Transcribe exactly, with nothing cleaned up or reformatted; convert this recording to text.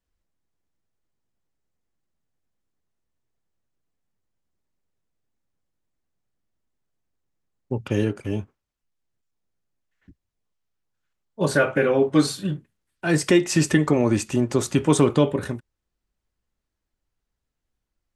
Ok, ok. O sea, pero pues y- ah, es que existen como distintos tipos, sobre todo, por ejemplo,